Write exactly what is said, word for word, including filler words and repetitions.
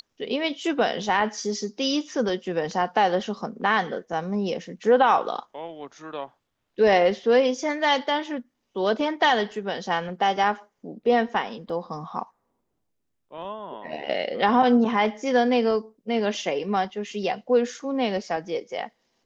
对，因为剧本杀其实第一次的剧本杀带的是很烂的，咱们也是知道的。哦，我知道。对，所以现在但是昨天带的剧本杀呢，大家普遍反应都很好。哦。对，然后你还记得那个那个谁吗？就是演贵叔那个小姐姐，